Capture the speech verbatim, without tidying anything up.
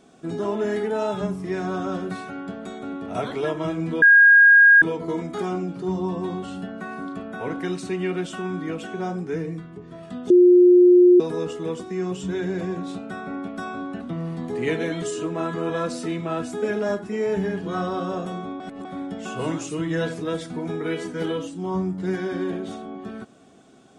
Dándole gracias, aclamándolo con cantos, porque el Señor es un Dios grande, todos los dioses tienen en su mano las cimas de la tierra, son suyas las cumbres de los montes.